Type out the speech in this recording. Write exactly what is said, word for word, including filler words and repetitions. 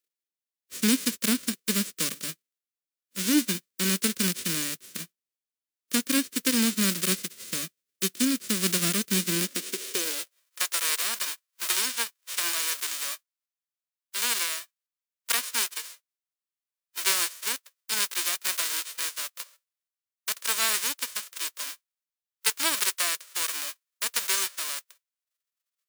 Смех и страх от восторга. Жизнь, она только начинается. Как раз теперь можно отбросить все и кинуться в водоворот неземных ощущений, которые рядом, ближе, чем мое белье. Лилия, проснитесь. Белый свет и неприятный больничный запах. Открываю веки со скрипом. Пятно обретает форму. Это белый халат.